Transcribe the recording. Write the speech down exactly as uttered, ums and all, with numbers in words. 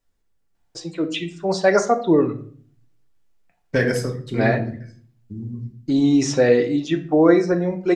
assim, que eu tive foi um Sega Saturno, Pega essa turma. né? Isso, é. E depois ali um Play